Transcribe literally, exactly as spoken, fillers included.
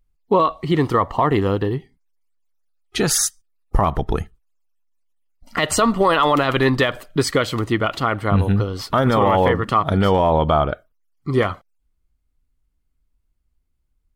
Well, he didn't throw a party, though, did he? Just probably. At some point, I want to have an in-depth discussion with you about time travel, because mm-hmm. it's one of my favorite topics. I know all about it. Yeah.